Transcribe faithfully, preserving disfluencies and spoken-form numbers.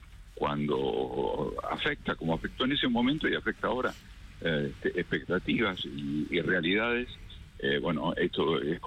cuando afecta, como afectó en ese momento y afecta ahora, eh, expectativas y, y realidades, eh, bueno, esto es